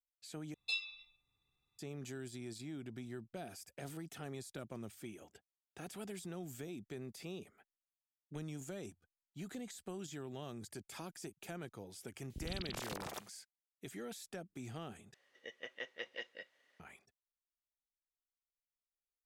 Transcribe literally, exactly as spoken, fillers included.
So you same jersey as you to be your best every time you step on the field. That's why there's no vape in team. When you vape, you can expose your lungs to toxic chemicals that can damage your lungs. If you're a step behind...